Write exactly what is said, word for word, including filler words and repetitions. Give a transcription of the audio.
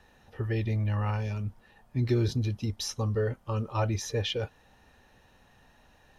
pervading Narayan, and goes into deep slumber on Adi Sesha.